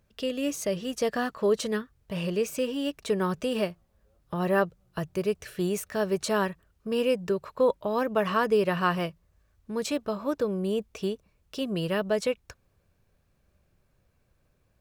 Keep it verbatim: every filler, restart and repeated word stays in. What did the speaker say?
के लिए सही जगह खोजना पहले से ही एक चुनौती है और अब अतिरिक्त फीस का विचार मेरे दुख को और बढ़ा दे रहा है। मुझे बहुत उम्मीद थी कि मेरा बजट